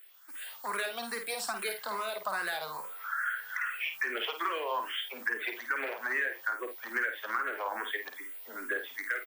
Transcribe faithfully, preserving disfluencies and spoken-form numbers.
¿O realmente piensan que esto va a dar para largo? Nosotros intensificamos las medidas estas dos primeras semanas, las vamos a intensificar